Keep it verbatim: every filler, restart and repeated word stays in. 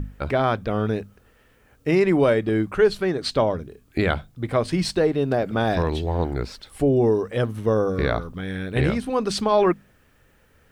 God darn it. Anyway, dude, Chris Phoenix started it. Yeah. Because he stayed in that match. For longest. Forever, yeah. man. And yeah. he's one of the smaller